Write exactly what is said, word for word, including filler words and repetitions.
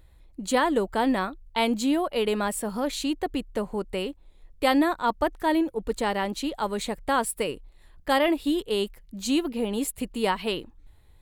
ज्या लोकांना अँजिओएडेमासह शीतपित्त होते त्यांना आपत्कालीन उपचारांची आवश्यकता असते कारण ही एक जीवघेणी स्थिती आहे.